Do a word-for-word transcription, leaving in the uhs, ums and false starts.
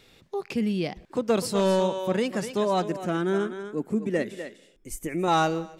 oo kaliya ku darso fariin kasta oo aad dirtaana waa ku bilaash isticmaal